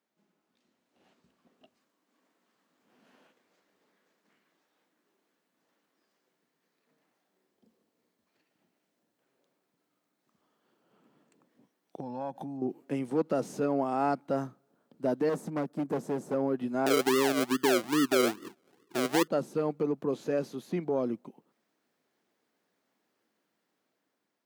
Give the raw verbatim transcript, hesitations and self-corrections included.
Coloco em votação a ata da décima quinta sessão ordinária do ano de dois mil e doze. Em votação pelo processo simbólico.